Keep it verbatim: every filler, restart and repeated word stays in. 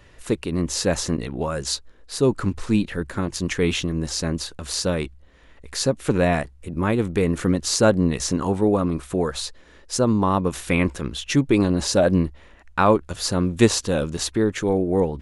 Thick and incessant it was, so complete her concentration in the sense of sight. Except for that, it might have been from its suddenness and overwhelming force, some mob of phantoms trooping on a sudden out of some vista of the spiritual world,